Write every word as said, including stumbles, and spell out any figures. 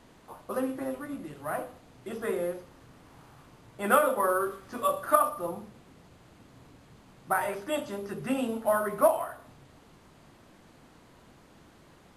But let me finish reading this, right? It says, in other words, to accustom, by extension, to deem or regard.